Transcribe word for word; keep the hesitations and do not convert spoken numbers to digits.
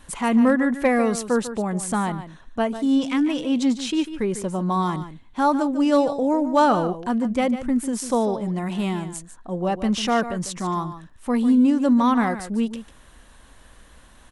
had murdered Pharaoh's firstborn son, but he and the aged chief priests of Ammon held the weal or woe of the dead prince's soul in their hands, a weapon sharp and strong, for he knew the monarch's weak